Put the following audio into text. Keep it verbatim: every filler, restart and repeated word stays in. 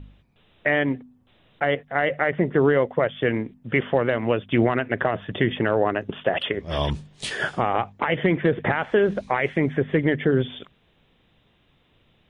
And I, I, I think the real question before them was, do you want it in the Constitution or want it in statute? Um, uh, I think this passes. I think the signatures